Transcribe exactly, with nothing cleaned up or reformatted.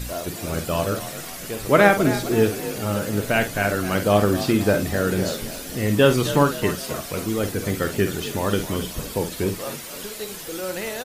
to my daughter. What happens if, uh, in the fact pattern, my daughter receives that inheritance and does the smart kid stuff? Like we like to think our kids are smart, as most folks do.